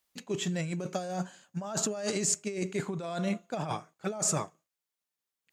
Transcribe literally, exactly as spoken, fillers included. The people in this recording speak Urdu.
کچھ نہیں بتایا ماں سوائے اس کے کہ خدا نے کہا۔ خلاصہ